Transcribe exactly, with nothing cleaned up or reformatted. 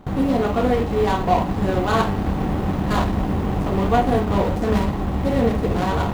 พี่เนี่ยเราก็เลยพยายามบอกเธอว่าสมมติว่าเธอโกรธใช่ไหมให้เธอนึกถึงว่า